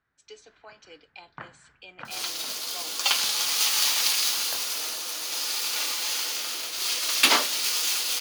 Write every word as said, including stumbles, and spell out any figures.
Disappointed at this in any result.